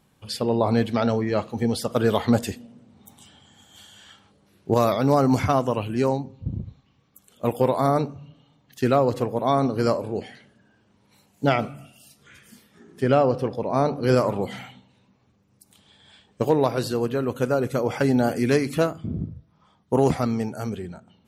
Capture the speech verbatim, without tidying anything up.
أسأل الله أن يجمعنا وإياكم في مستقر رحمته. وعنوان المحاضرة اليوم القرآن، تلاوة القرآن غذاء الروح. نعم، تلاوة القرآن غذاء الروح. يقول الله عز وجل: وكذلك أوحينا إليك روحا من أمرنا.